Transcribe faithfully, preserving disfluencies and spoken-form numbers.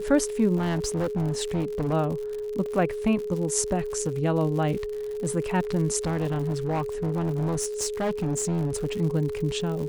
The first few lamps lit in the street below looked like faint little specks of yellow light as the captain started on his walk through one of the most striking scenes which England can show.